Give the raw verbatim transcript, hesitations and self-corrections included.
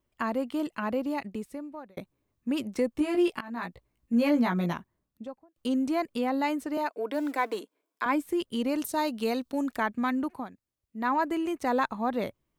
ᱟᱨᱮᱜᱮᱞ ᱟᱨᱮ ᱨᱮᱭᱟᱜ ᱰᱤᱥᱮᱢᱵᱚᱨ ᱨᱮ ᱢᱤᱫ ᱡᱟᱹᱛᱤᱭᱟᱹᱨᱤ ᱟᱱᱟᱴ ᱧᱮᱞ ᱧᱟᱢᱮᱱᱟ, ᱡᱚᱠᱷᱚᱱ ᱤᱱᱰᱤᱭᱟᱱ ᱮᱭᱟᱨᱞᱟᱭᱮᱱᱥ ᱨᱮᱭᱟᱜ ᱩᱰᱟᱹᱱ ᱜᱟᱹᱰᱤ ᱟᱭ ᱥᱤ ᱤᱨᱟᱹᱞ ᱥᱟᱭ ᱜᱮᱞ ᱯᱩᱱ ᱠᱟᱴᱷᱢᱟᱱᱰᱩ ᱠᱷᱚᱱ ᱱᱟᱣᱟ ᱫᱤᱞᱞᱤ ᱪᱟᱞᱟᱜ ᱦᱚᱨ ᱨᱮ